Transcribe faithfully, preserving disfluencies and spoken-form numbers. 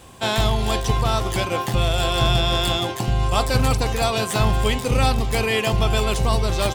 É chupado garrafão. Pater Noster, que da lesão, foi enterrado no carreirão para ver as fraldas já